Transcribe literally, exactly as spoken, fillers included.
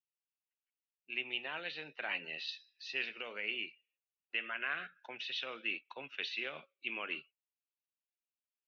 Li minà les entranyes, s'esgrogueí, demanà, com se sol dir, confessió i morí.